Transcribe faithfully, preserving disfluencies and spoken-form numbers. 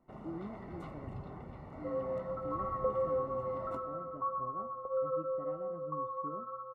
Una interessat en la gestió i seguiment dels resultats de les proves es dictarà la resolució